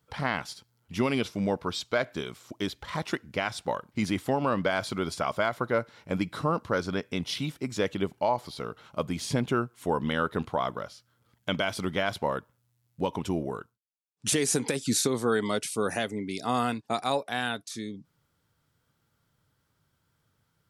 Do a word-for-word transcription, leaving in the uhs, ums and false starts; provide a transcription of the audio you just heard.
past. Joining us for more perspective is Patrick Gaspard. He's a former ambassador to South Africa and the current president and chief executive officer of the Center for American Progress. Ambassador Gaspard, welcome to A Word. Jason, thank you so very much for having me on. Uh, I'll add to